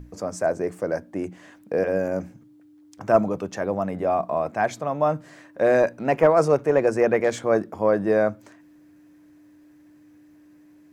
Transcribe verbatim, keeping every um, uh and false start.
nyolcvan százalék feletti ö, támogatottsága van így a, a társadalomban. Ö, nekem az volt tényleg az érdekes, hogy, hogy